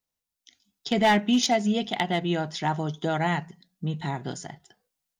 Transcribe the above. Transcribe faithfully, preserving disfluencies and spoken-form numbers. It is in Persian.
که در بیش از یک ادبیات رواج دارد میپردازد.